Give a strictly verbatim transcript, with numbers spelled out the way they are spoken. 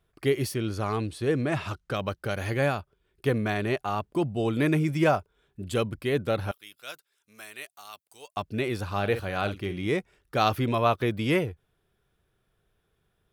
کہ اس الزام سے میں ہکا بکا رہ گیا کہ میں نے آپ کو بولنے نہیں دیا جبکہ درحقیقت میں نے آپ کو اپنے اظہار خیال کے لیے کافی مواقع دیے۔